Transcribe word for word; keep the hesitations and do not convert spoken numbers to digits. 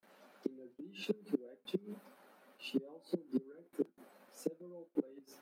In addition to acting, she also directed several plays